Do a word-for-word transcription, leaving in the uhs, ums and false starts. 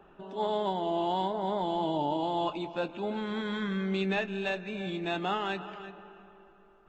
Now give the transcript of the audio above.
طائفة من الذين معك